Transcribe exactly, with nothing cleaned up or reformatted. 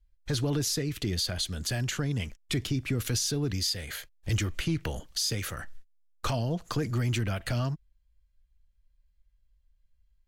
as well as safety assessments and training to keep your facilities safe and your people safer. Call click Grainger dot com.